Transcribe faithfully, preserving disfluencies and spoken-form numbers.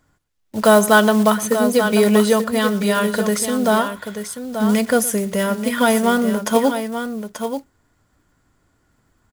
Bu gazlardan bahsedince gazlardan biyoloji bahsedince okuyan bir arkadaşım da, bir arkadaşım da ne gazıydı ya? Bir hayvandı, tavuk. hayvandı, tavuk